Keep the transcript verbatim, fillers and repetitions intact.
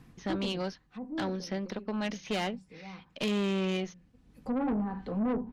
mis amigos a un centro comercial. Eh,